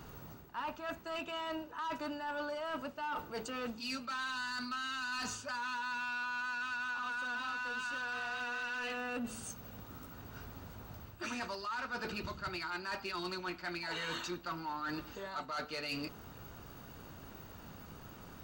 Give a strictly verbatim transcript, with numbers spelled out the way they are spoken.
I kept thinking I could never live without Richard. You by my side. Also health insurance. And we have a lot of other people coming out. I'm not the only one coming out here to toot the horn yeah. about getting